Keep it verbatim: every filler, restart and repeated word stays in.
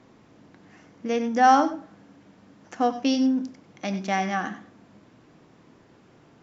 Lindell Tobin and Janna